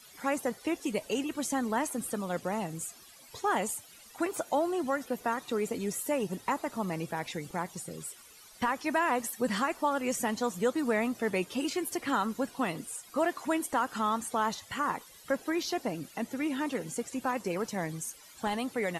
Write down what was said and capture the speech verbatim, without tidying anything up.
priced at fifty to eighty percent less than similar brands. Plus, Quince only works with factories that use safe and ethical manufacturing practices. Pack your bags with high-quality essentials you'll be wearing for vacations to come with Quince. Go to quince.com slash pack for free shipping and three hundred sixty-five day returns. Planning for your